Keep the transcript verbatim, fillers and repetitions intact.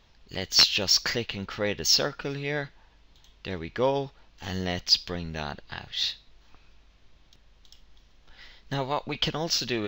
let's just click and create a circle here. There we go, and let's bring that out. Now what we can also do